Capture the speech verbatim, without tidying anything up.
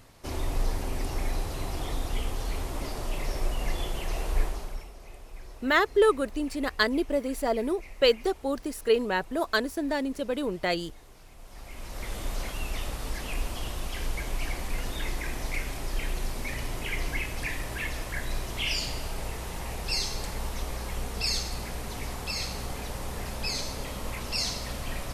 మ్యాప్లో గుర్తించిన అన్ని ప్రదేశాలను పెద్ద పూర్తి స్క్రీన్ మ్యాప్లో అనుసంధానించబడి ఉంటాయి.